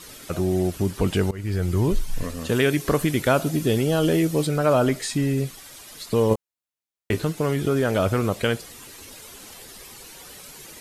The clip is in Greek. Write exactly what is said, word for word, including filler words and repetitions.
του φούτμπολ και βοήθησε τους mm-hmm. και λέει ότι προφητικά του την ταινία λέει πως είναι να καταλήξει στο Dayton που νομίζω ότι αν καταφέρουν να πιάνε